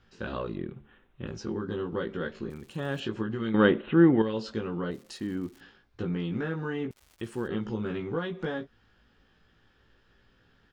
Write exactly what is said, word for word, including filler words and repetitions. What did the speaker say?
value. And so we're going to write directly in the cache. If we're doing write through, we're also going to write to the main memory. If we're implementing write back,